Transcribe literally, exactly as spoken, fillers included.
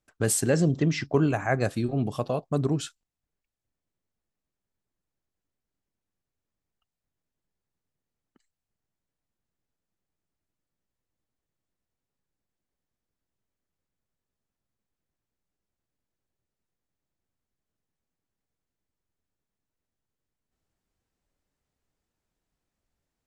بس لازم تمشي كل حاجة فيهم بخطوات مدروسة.